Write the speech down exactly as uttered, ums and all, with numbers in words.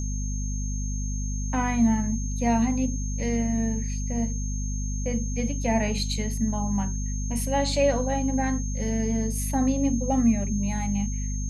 Aynen. Ya hani e, işte de- dedik ya arayış içerisinde olmak. Mesela şey olayını ben e, samimi bulamıyorum yani.